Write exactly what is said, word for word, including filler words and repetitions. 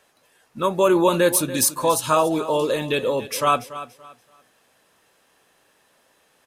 Nobody wanted to discuss how we all ended up trapped